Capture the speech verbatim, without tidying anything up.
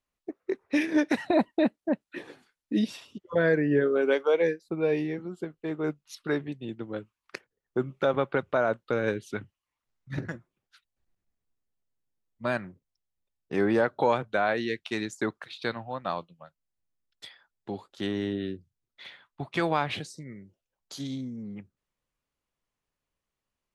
Ixi, Maria, mano. Agora essa daí você me pegou desprevenido, mano. Eu não tava preparado pra essa. Mano, eu ia acordar e ia querer ser o Cristiano Ronaldo, mano. Porque, porque eu acho assim que